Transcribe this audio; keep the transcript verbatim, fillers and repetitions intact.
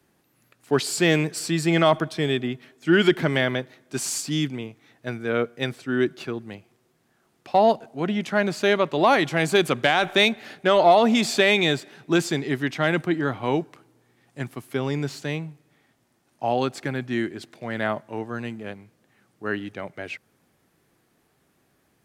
For sin, seizing an opportunity through the commandment, deceived me, and, the, and through it killed me. Paul, what are you trying to say about the law? Are you trying to say it's a bad thing? No, all he's saying is, listen, if you're trying to put your hope in fulfilling this thing, all it's going to do is point out over and again where you don't measure.